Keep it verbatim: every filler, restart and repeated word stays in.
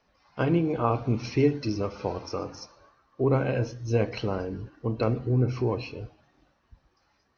Einigen Arten fehlt dieser Fortsatz oder er ist sehr klein und dann ohne Furche.